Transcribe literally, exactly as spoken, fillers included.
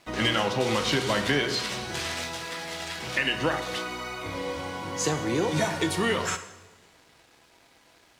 And then I was holding my shit like this, and it dropped. Is that real? Yeah, it's real.